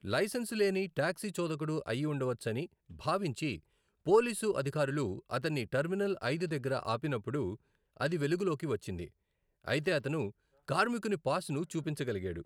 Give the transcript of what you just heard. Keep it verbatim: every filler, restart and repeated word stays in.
Licence లేని taxi చోదకుడు అయి ఉండవచ్చని భావించి పోలీసు అధికారులు అతన్ని టెర్మినల్ ఐదు దగ్గర ఆపినప్పుడు అది వెలుగులోకి వచ్చింది, అయితే అతను కార్మికుని పాస్ను చూపించగలిగాడు.